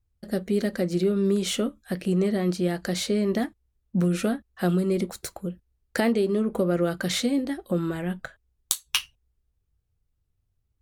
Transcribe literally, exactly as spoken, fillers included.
Akapiira kagiri omu maisho akaine erangi ya kashenda, bujwa hamwe n'erikutukura kandi eine orukoba rwa kashenda omu maraka.